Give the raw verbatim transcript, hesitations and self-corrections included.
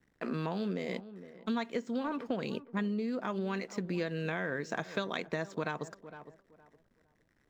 moment. I'm like, it's one point I knew I wanted to be a nurse. I felt like that's what I was